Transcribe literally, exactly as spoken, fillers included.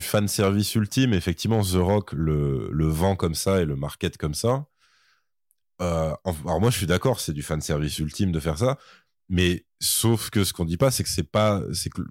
fan service ultime, effectivement, The Rock le, le vend comme ça et le market comme ça. Euh, alors moi, je suis d'accord, c'est du fan service ultime de faire ça. Mais sauf que ce qu'on dit pas, c'est que c'est pas, c'est que